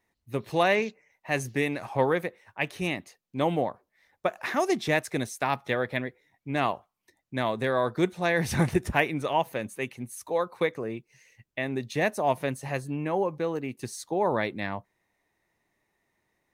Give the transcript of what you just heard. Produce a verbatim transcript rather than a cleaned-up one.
The play has been horrific. I can't. No more. But how are the Jets going to stop Derrick Henry? No. No, there are good players on the Titans offense. They can score quickly, and the Jets offense has no ability to score right now.